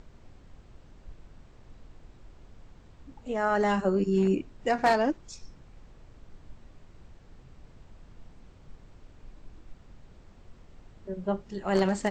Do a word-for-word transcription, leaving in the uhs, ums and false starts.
يا لهوي، ده فعلا. بالظبط، ولا مثلا